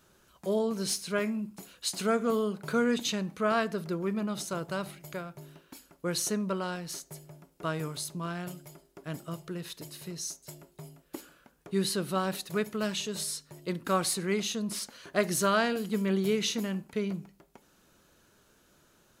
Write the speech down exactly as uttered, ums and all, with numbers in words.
All the strength, struggle, courage and pride of the women of South Africa were symbolized by your smile and uplifted fist. You survived whiplashes, incarcerations, exile, humiliation and pain.